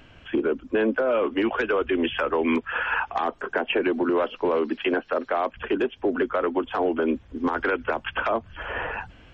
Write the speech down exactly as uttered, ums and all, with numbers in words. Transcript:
და მიუხედავად იმისა, რომ აქ გაჩერებული ვარსკვლავები წინასწარ გააფრთხილეს, პუბლიკა როგორც ამობენ მაგრად დაფრთხა.